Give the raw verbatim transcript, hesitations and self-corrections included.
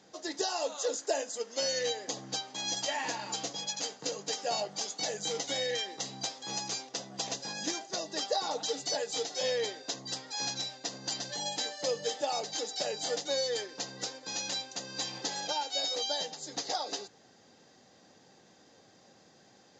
Filthy dog, just dance with me. Yeah, you filthy dog, just dance with me. You filthy dog, just dance with me. You filthy dog, just dance with me. I never meant to call you.